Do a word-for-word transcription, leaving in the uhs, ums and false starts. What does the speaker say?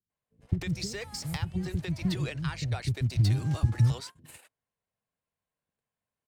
fifty-six, Appleton fifty-two, and Oshkosh fifty-two. Oh, pretty close.